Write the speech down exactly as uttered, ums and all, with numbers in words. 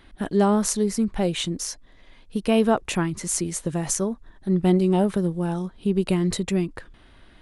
At last, losing patience, he gave up trying to seize the vessel, and bending over the well, he began to drink.